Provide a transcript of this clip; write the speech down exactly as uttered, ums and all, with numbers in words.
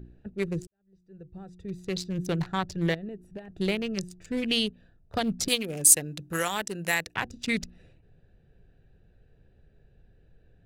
we've established in the past two sessions on how to learn. It's that learning is truly continuous and broad, in that attitude